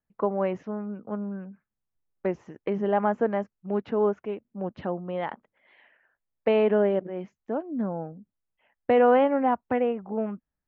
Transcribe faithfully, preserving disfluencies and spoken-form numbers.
Como es un, un, pues es el Amazonas, mucho bosque, mucha humedad. Pero de resto no. Pero ven una pregunta.